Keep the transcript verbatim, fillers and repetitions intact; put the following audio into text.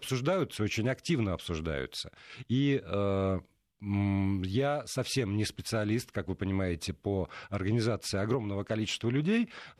обсуждаются, очень активно обсуждаются. И я совсем не специалист, как вы понимаете, по организации огромного количества людей,